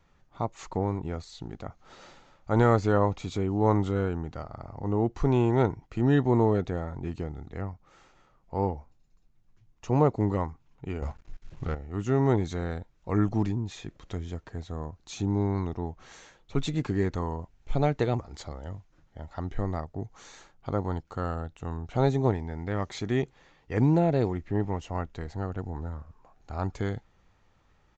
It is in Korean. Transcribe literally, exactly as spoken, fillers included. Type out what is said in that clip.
합스곤이었습니다. 안녕하세요, 디제이 우원재입니다. 오늘 오프닝은 비밀번호에 대한 얘기였는데요. 어, 정말 공감이에요. 네, 요즘은 이제 얼굴 인식부터 시작해서 지문으로 솔직히 그게 더 편할 때가 많잖아요. 그냥 간편하고 하다 보니까 좀 편해진 건 있는데, 확실히 옛날에 우리 비밀번호 정할 때 생각을 해보면 나한테